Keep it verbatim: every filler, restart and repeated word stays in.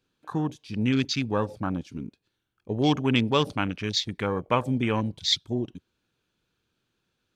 called Genuity Wealth Management, award-winning wealth managers who go above and beyond to support